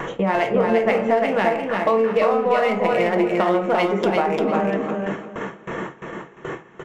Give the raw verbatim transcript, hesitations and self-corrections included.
ya like ya like like selling like oh you get one more then it's like another discount so I just keep buying buying